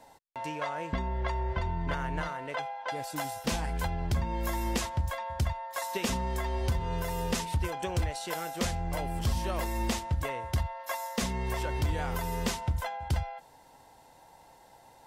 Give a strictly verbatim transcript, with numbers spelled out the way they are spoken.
D R E. Nah, nah, nigga. Guess who's back? Steve. You still doing that shit, Andre? Oh, for sure. Yeah. Check me out.